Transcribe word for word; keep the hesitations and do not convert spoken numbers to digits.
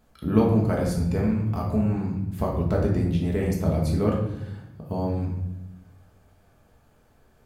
locul în care suntem, acum Facultatea de Inginerie a Instalațiilor, um,